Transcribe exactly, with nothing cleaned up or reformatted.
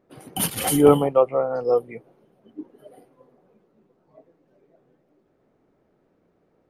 You are my daughter and I love you.